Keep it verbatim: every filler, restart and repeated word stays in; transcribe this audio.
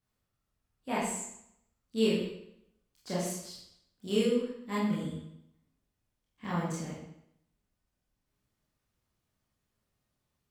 Yes, you. Just you and me. How into it?